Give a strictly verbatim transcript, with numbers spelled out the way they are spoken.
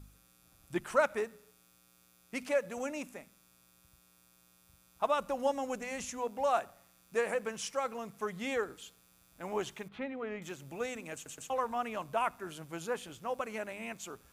decrepit. He can't do anything. How about the woman with the issue of blood that had been struggling for years and was continually just bleeding? Had spent all her money on doctors and physicians. Nobody had an answer